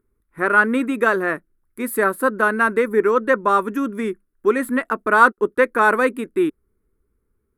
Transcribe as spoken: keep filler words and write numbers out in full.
ਹੈਰਾਨੀ ਦੀ ਗੱਲ ਹੈ ਕਿ ਸਿਆਸਤਦਾਨਾਂ ਦੇ ਵਿਰੋਧ ਦੇ ਬਾਵਜੂਦ ਵੀ ਪੁਲਿਸ ਨੇ ਅਪਰਾਧ ਉੱਤੇ ਕਾਰਵਾਈ ਕੀਤੀ।